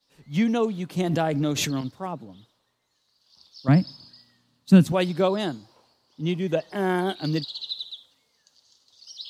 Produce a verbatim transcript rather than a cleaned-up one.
You know you can't diagnose your own problem, right? So that's why you go in and you do the uh, and the